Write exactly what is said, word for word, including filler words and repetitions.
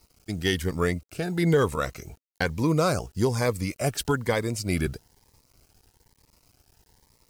Engagement ring can be nerve-wracking. At Blue Nile, you'll have the expert guidance needed.